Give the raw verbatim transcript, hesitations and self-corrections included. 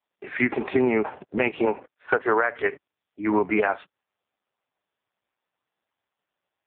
if you continue making such a racket, you will be asked